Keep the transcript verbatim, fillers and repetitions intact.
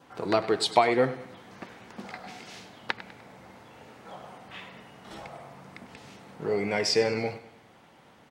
the leopard spider. Really nice animal.